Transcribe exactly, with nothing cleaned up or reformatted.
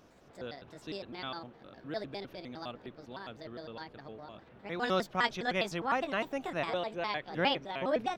to, to see it now uh, really benefiting a lot of people's lives. They really like the whole lot. Everyone was probably looking and say, why didn't I think of that? Well, exactly. Great. Well, we've got